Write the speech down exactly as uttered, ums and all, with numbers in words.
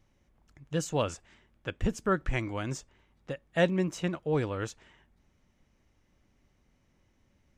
This was the Pittsburgh Penguins, the Edmonton Oilers,